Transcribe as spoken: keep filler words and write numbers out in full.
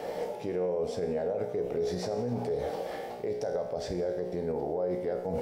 Quiero señalar que precisamente esta capacidad que tiene Uruguay, que ha